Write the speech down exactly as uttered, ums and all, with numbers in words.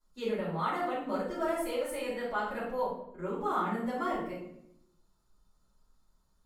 என்னோட மாணவன் மருத்துவரா சேவை செய்யறத பாக்குறப்போ ரொம்ப ஆனந்தமா இருக்கு.